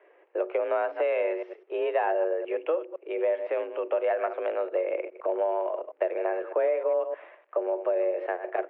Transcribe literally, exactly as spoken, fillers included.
lo que uno hace es ir al YouTube y verse un tutorial más o menos de cómo terminar el juego, cómo puedes sacar